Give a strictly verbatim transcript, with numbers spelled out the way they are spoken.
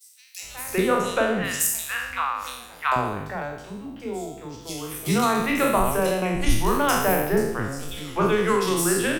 Stay on Spanish. Oh, God, you know, I think about that and I think we're not that different. Whether you're religious